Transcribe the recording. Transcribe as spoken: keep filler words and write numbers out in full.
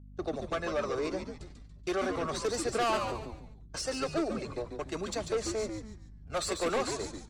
Yo como Juan Eduardo Vera quiero reconocer ese trabajo, hacerlo público, porque muchas veces no se conoce